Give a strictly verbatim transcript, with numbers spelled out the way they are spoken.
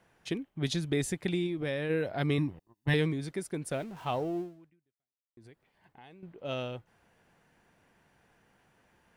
which is basically where, I mean, where your music is concerned. How would you define music? And uh,